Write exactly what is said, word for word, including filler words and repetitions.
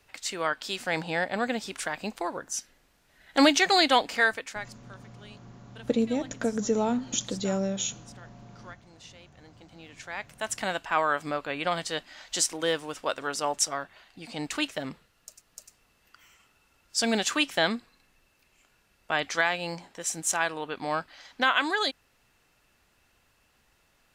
to our keyframe here, and we're going to keep tracking forwards. And we generally don't care if it tracks perfectly. Привет, как дела? Что делаешь? Track. That's kind of the power of Mocha. You don't have to just live with what the results are. You can tweak them. So I'm going to tweak them by dragging this inside a little bit more. Now I'm really